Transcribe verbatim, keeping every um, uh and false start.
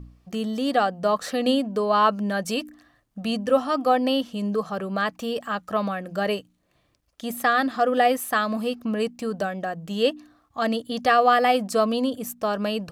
दिल्ली र दक्षिणी दोआबनजिक विद्रोह गर्ने हिन्दुहरूमाथि आक्रमण गरे, किसानहरूलाई सामूहिक मृत्युदण्ड दिए अनि इटावालाई जमिनी स्तरमै